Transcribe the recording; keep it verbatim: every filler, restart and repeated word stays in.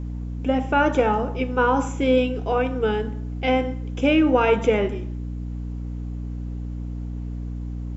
Blephagel Emulsying Ointment and K Y Jelly